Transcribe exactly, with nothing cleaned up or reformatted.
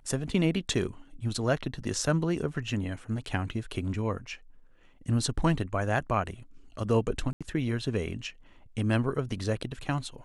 seventeen eighty-two, he was elected to the Assembly of Virginia from the county of King George, and was appointed by that body, although but twenty-three years of age, a member of the Executive Council,